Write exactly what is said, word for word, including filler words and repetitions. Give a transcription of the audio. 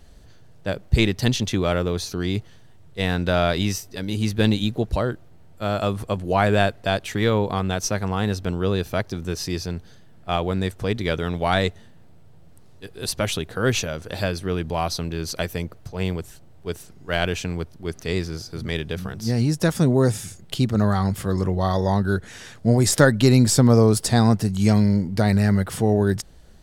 that paid attention to out of those three. And uh, he's, I mean, he's been an equal part uh, of of why that that trio on that second line has been really effective this season uh, when they've played together, and why, especially Kurashev has really blossomed. Is I think playing with with Radish and with with Toews has, has made a difference. Yeah, he's definitely worth keeping around for a little while longer when we start getting some of those talented young dynamic forwards.